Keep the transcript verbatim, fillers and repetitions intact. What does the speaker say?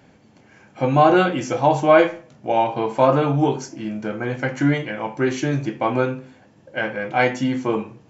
Her mother is a housewife, while her father works in the manufacturing and operations department at an I T firm.